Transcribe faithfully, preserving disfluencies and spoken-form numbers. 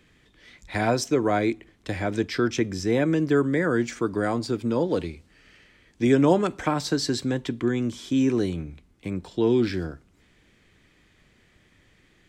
has the right to have the church examine their marriage for grounds of nullity. The annulment process is meant to bring healing and closure.